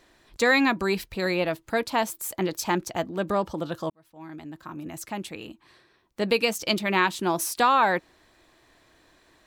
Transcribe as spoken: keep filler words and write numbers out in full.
during a brief period of protests and attempt at liberal political reform in the communist country. The biggest international star